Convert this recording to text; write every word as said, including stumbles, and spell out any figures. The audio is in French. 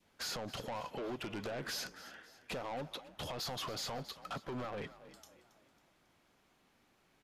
cent trois route de Dax, quarante trois cent soixante à Pomarez.